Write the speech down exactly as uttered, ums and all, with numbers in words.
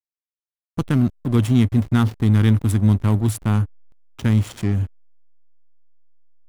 Potem o godzinie piętnastej na rynku Zygmunta Augusta część